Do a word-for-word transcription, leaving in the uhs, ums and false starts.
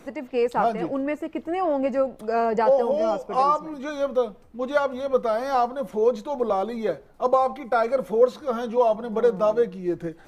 Positive case आते हैं उनमें से कितने होंगे जो जाते होंगे हॉस्पिटल? आप मुझे ये बताएं, मुझे आप ये बताएं, आपने फौज तो बुला ली है, अब आपकी टाइगर फोर्स का है जो आपने बड़े दावे किए थे,